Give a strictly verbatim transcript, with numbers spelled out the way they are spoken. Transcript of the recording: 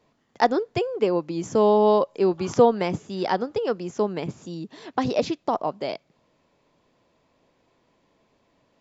I don't think they will be so it will be so messy I don't think it will be so messy but he actually thought of that